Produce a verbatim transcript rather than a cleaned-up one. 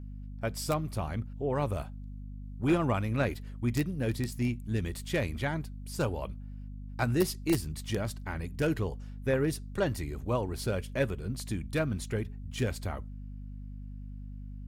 at some time or other. We are running late, we didn't notice the limit change, and so on. And this isn't just anecdotal. There is plenty of well-researched evidence to demonstrate just how